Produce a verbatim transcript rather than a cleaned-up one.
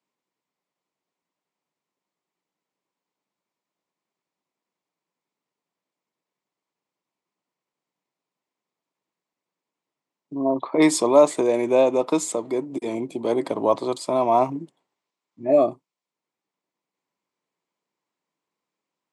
آه، كويس والله. أصل يعني ده ده قصة بجد، يعني أنتِ بقى لِك أربعتاشر سنة معاهم. آه.